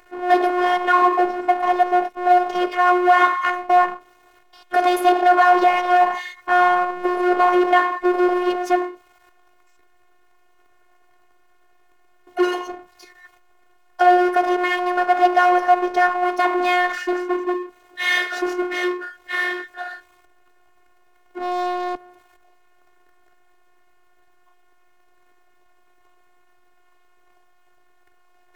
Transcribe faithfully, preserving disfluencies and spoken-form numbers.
Người nhung là nó cũng không phải là một người thì tham qua an toàn. Có thể xem nó bao dạng là màu hiểm đậm, hiểm dâm. Ừ, có thể mang nhưng mà có thể câu hay không đi trong ngoài chanh nha.